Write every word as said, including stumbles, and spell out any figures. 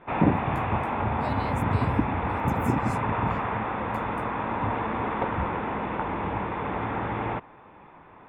Wednesday etiti izu ụka.